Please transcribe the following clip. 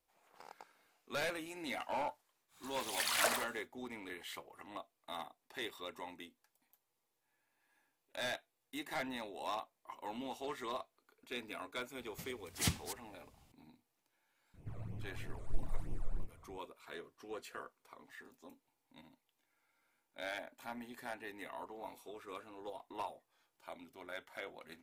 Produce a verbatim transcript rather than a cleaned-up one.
来了一鸟，落在我旁边这姑娘的手上了啊，配合装逼。哎，一看见我耳目喉舌，这鸟干脆就飞我肩头上来了。嗯，这是我的桌子，还有桌签儿、唐诗赠。嗯，哎，他们一看这鸟都往喉舌上落落，他们就都来拍我这